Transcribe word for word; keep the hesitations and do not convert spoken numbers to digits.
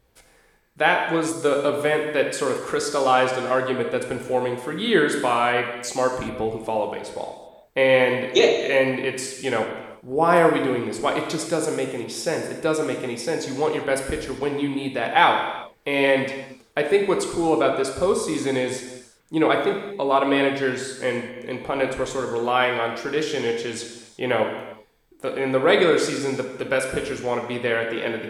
That was the event that sort of crystallized an argument that's been forming for years by smart people who follow baseball. And yeah. and it's, you know, why are we doing this? Why? It just doesn't make any sense. It doesn't make any sense. You want your best pitcher when you need that out. And I think what's cool about this postseason is, you know, I think a lot of managers and, and pundits were sort of relying on tradition, which is, you know, the, in the regular season, the, the best pitchers want to be there at the end of the